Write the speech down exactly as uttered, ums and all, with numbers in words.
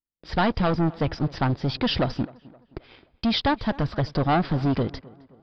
zweitausendsechsundzwanzig geschlossen. Die Stadt hat das Restaurant versiegelt.